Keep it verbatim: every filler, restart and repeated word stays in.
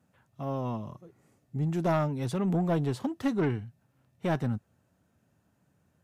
어, 민주당에서는 뭔가 이제 선택을 해야 되는